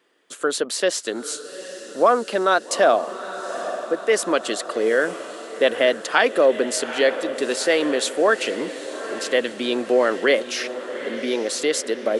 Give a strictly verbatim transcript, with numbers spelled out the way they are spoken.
For subsistence, one cannot tell, but this much is clear, that had Tycho been subjected to the same misfortune, instead of being born rich and being assisted by